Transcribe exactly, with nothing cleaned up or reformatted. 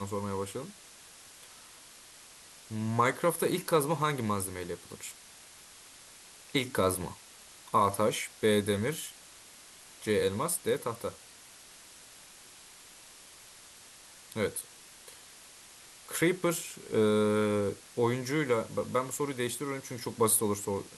sormaya başlayalım. Minecraft'ta ilk kazma hangi malzemeyle yapılır? İlk kazma. A. Taş, B. Demir, C. Elmas, D. Tahta. Evet. Creeper e, oyuncuyla, ben bu soruyu değiştiriyorum çünkü çok basit olur sor,